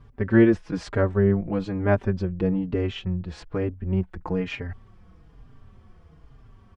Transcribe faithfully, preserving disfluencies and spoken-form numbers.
The greatest discovery was in methods of denudation displayed beneath the glacier.